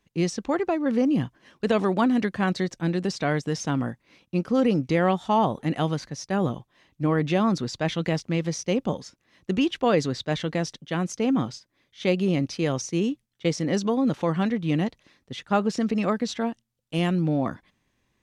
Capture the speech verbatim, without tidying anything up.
is supported by Ravinia, with over one hundred concerts under the stars this summer, including Daryl Hall and Elvis Costello, Norah Jones with special guest Mavis Staples, the Beach Boys with special guest John Stamos, Shaggy and T L C, Jason Isbell and the four hundred Unit, the Chicago Symphony Orchestra, and more.